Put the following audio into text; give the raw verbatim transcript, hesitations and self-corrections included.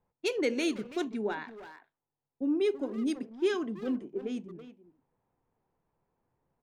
inde leydi Côte d'Ivoire ummi ko ñiɓi kewɗi gondi e leydi ndi